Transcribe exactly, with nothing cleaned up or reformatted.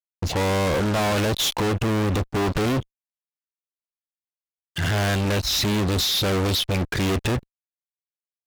So now let's go to the portal and let's see the service being created.